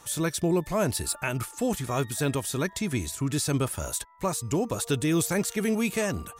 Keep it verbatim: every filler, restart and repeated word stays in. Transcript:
select small appliances, and forty-five percent off select T Vs through December first. Plus doorbuster deals Thanksgiving weekend.